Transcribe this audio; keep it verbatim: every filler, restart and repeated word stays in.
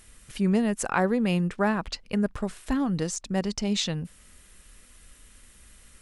A few minutes I remained wrapped in the profoundest meditation.